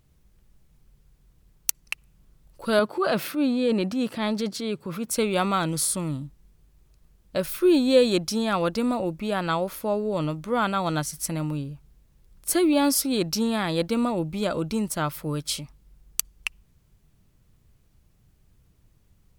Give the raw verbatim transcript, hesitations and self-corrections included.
Kwaku Afriyie na dii kan gyegyee Kofi Tawia maa no sui. Afriyie yɛ din a wɔde ma obi a n'awofoɔ woo no bere a na wɔn asetena mu yɛ. Tawia nso yɛ din a yɛde ma obi a odi ntaafoɔ akyi.